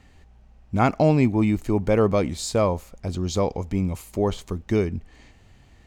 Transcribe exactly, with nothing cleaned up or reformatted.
Not only will you feel better about yourself as a result of being a force for good,